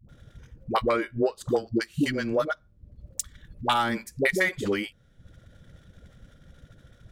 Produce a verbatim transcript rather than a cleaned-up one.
about what's called the human limit. And essentially,